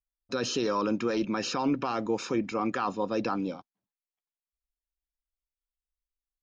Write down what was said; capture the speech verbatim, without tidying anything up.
lleol yn dweud mai llond bag o ffrwydron gafodd ei danio.